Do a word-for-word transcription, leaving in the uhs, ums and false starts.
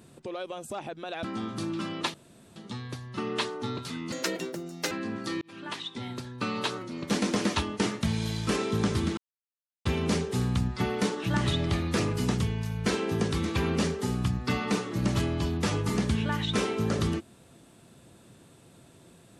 ايضا صاحب ملعب